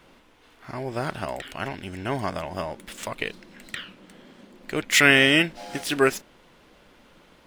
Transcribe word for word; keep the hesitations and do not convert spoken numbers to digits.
How will that help? I don't even know how that'll help. Fuck it. Go train. It's your birthday.